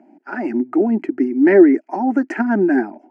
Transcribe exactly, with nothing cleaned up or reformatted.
I am going to be merry all the time now.